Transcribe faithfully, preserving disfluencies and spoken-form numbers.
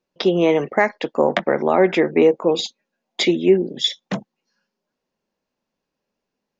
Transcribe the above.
making it impractical for larger vehicles to use.